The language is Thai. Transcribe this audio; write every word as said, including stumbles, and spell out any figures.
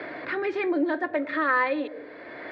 ถ้าไม่ใช่มึงแล้วจะเป็นใคร